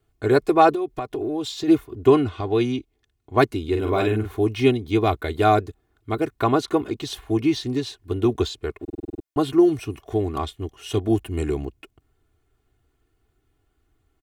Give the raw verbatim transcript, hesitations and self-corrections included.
رٮ۪تہٕ وادو پتہٕ اوس صرف دۄن ہوٲیی وتہِ یِنہٕ والٮ۪ن فوجِین یہِ واقعہٕ یاد، مگر کم از کم أکِس فوجی سٕنٛدِس بندوقس پٮ۪ٹھ اوس مظلوم سُنٛد خوٗن آسنُک ثبوٗت مِلیومُت۔